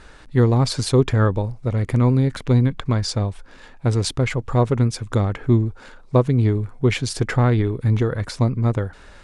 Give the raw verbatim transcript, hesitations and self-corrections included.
Your loss is so terrible that I can only explain it to myself as a special providence of God who, loving you, wishes to try you and your excellent mother.